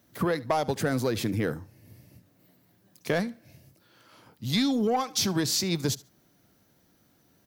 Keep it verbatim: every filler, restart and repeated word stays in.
correct Bible translation here. Okay? You want to receive this